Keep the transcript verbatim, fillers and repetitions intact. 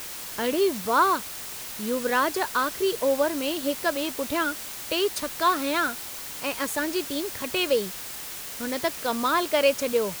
अड़े वाह! युवराज आख़िरी ओवर में हिक ॿिए पुठियां टे छक्का हंया ऐं असांजी टीम खटे वेई। हुन त कमाल करे छॾियो।